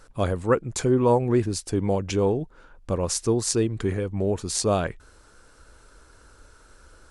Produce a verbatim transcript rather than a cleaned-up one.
I have written two long letters to my Jill, but I still seem to have more to say.